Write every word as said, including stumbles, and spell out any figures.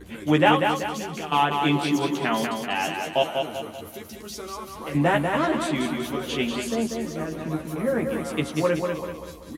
without taking God into account at all. And that attitude is what changes things. Arrogance. It's what if